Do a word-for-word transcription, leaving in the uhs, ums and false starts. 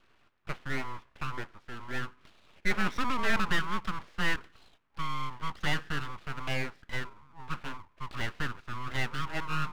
performs pretty much the same way. If there's something later that you can set the D P I settings for the mouse at different D P I settings. So you have eight hundred,